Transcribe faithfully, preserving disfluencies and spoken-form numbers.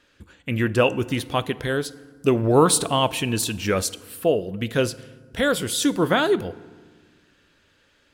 and you're dealt with these pocket pairs, the worst option is to just fold, because pairs are super valuable.